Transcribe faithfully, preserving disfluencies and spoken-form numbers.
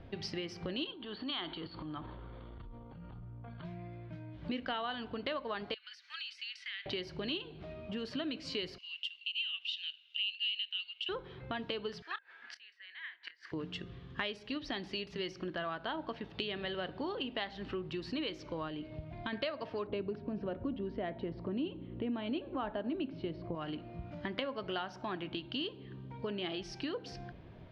Cubes వేసుకొని జ్యూస్ని add చేసుకుందాం. మీరు కావాలనుకుంటే ఒక వన్ టేబుల్ స్పూన్ ఈ సీడ్స్ యాడ్ చేసుకొని జ్యూస్లో మిక్స్ చేసుకోవచ్చు. ఇది ఆప్షనల్, ప్లెయిన్గా అయినా తాగొచ్చు. వన్ టేబుల్ స్పూన్ సీడ్స్ అయినా యాడ్ చేసుకోవచ్చు. ఐస్ క్యూబ్స్ అండ్ సీడ్స్ వేసుకున్న తర్వాత ఒక ఫిఫ్టీ ఎంఎల్ వరకు ఈ ప్యాషన్ ఫ్రూట్ జ్యూస్ని వేసుకోవాలి. అంటే ఒక ఫోర్ టేబుల్ స్పూన్స్ వరకు జ్యూస్ యాడ్ చేసుకొని రిమైనింగ్ వాటర్ని మిక్స్ చేసుకోవాలి. అంటే ఒక గ్లాస్ క్వాంటిటీకి కొన్ని ఐస్ క్యూబ్స్,